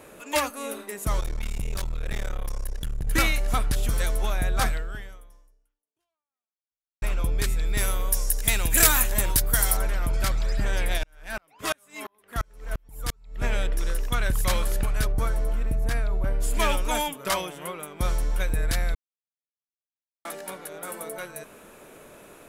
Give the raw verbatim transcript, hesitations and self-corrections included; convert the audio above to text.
Nigga, it's always me over there. Bitch, huh, shoot that boy like a rim. Ain't no missing them. Ain't no missing, ain't no crowd. And I'm dumping her. And I'm pussy. Crowd do that for soldier. Let her do that for that soldier. Smoke that boy, get his head wet. Smoke on Doja. Roll him up, cause that ass. I'm smoking up, cause it.